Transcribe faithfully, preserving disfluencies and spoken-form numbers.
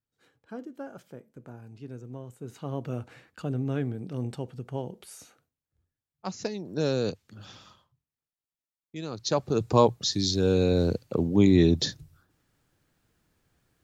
How did that affect the band? You know, the Martha's Harbour kind of moment on Top of the Pops. I think the, you know, Top of the Pops is a, a weird